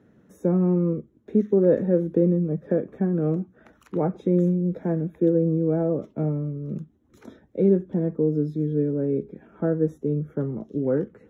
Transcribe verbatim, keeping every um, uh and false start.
some people that have been in the cut kind of watching, kind of feeling you out. Um, Eight of Pentacles is usually like harvesting from work.